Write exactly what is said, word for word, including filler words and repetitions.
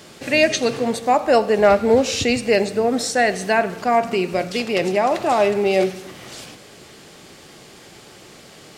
Priekšlikums papildināt mūsu šīs dienas domas sēdes darba kārtību ar diviem jautājumiem.